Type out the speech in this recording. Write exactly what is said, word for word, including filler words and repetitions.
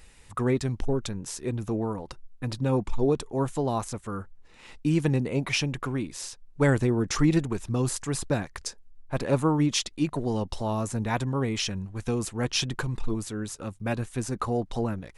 great importance in the world, and no poet or philosopher, even in ancient Greece, where they were treated with most respect, had ever reached equal applause and admiration with those wretched composers of metaphysical polemic.